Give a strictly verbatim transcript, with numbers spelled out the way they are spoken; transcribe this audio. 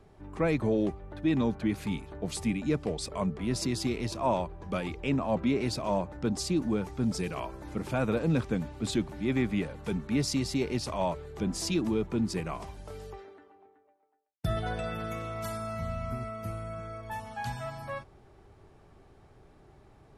Craig Hall twee nul twee vier of stuur die e-pos aan b c c s a by n a b s a punt co punt z a. Vir verdere inligting besoek w w w punt b c c s a punt co punt z a.